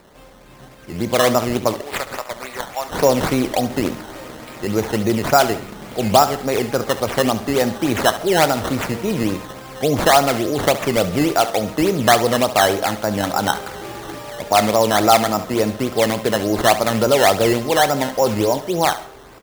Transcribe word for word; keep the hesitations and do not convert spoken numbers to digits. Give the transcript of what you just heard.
Hindi pa raw nakikipag-usap sa pamilya Honson si Ongpi. Si Westin Dinisalit kung bakit may interpretasyon ng P N P sa kuha ng C C T V kung saan nag-uusap sina B at Ongpi bago namatay ang kanyang anak. Paano raw nalaman ng P N P kung anong pinag-uusapan ng dalawa gayong wala namang audio ang kuha?